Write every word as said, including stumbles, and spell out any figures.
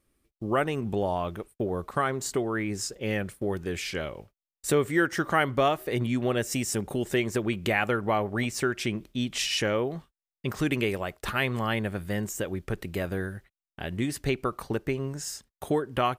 running blog for crime stories and for this show. So if you're a true crime buff and you want to see some cool things that we gathered while researching each show, including a like timeline of events that we put together, uh, newspaper clippings, court documents,